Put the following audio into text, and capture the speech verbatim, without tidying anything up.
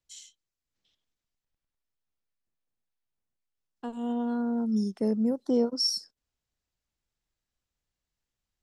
Ah, amiga, meu Deus.